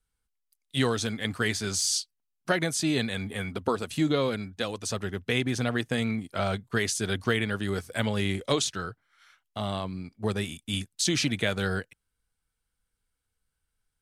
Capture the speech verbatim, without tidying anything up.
yours and, and Grace's pregnancy and, and, and the birth of Hugo and dealt with the subject of babies and everything. Uh, Grace did a great interview with Emily Oster um, where they eat sushi together.